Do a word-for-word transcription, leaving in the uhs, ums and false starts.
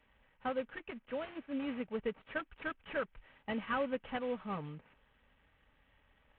how the cricket joins the music with its chirp, chirp, chirp, and how the kettle hums.